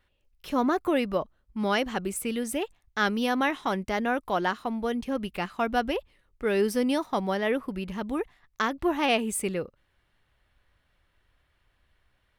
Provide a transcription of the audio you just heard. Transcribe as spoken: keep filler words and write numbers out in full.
ক্ষমা কৰিব, মই ভাবিছিলো যে আমি আমাৰ সন্তানৰ কলা সম্বন্ধীয় বিকাশৰ বাবে প্ৰয়োজনীয় সমল আৰু সুবিধাবোৰ আগবঢ়াই আহিছিলোঁ।